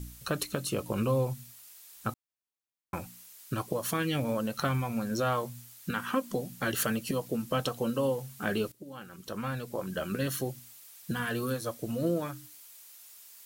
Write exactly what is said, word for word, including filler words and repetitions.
katikati ya kondoo na, na kuwafanya waone kama mwenzao, na hapo alifanikiwa kumpata kondoo aliyekuwa anamtamani kwa muda mrefu na aliweza kumuua